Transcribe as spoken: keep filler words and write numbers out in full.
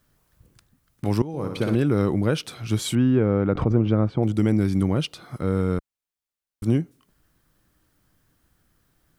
Bonjour, Pierre-Emile Umbrecht. Je suis euh, la troisième génération du domaine Zine Umbrecht. Euh, bienvenue.